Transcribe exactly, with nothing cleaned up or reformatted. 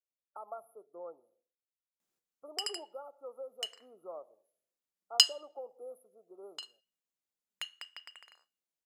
a Macedônia. Primeiro lugar que eu vejo aqui, jovens, até no contexto de igreja,